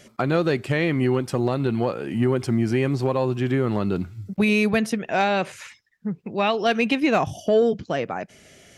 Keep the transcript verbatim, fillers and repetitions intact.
I know they came. You went to London. What? You went to museums. What all did you do in London? We went to. Uh, well, let me give you the whole play by.